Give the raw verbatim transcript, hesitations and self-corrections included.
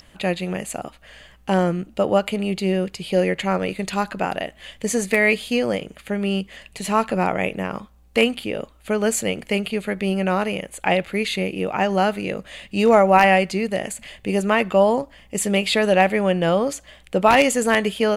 judging myself. Um, but what can you do to heal your trauma? You can talk about it. This is very healing for me to talk about right now. Thank you for listening. Thank you for being an audience. I appreciate you. I love you. You are why I do this, because my goal is to make sure that everyone knows the body is designed to heal